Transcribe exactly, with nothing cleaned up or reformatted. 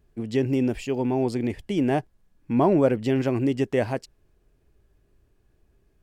Vjeni na fshugo mawzigni ftina, maw war vjenjang nijete hach